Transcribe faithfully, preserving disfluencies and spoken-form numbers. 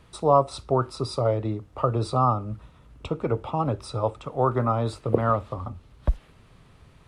Yugoslav sports society Partizan took it upon itself to organize the marathon.